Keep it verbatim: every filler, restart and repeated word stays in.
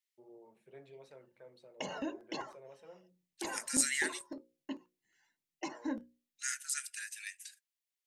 وفي رينج مثلا كام سنة؟ أربعين سنة مثلا. اعتزل يعني؟ لا اعتزل في الثلاثينات.